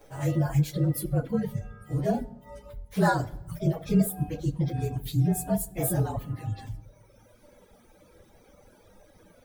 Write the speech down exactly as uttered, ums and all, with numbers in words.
eigene Einstellung zu überprüfen, oder? Klar, auch den Optimisten begegnet im Leben vieles, was besser laufen könnte.